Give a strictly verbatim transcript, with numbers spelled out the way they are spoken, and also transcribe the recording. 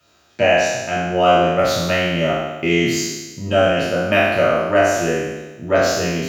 Yes, and why WrestleMania is known as the Mecca of wrestling. Wrestling is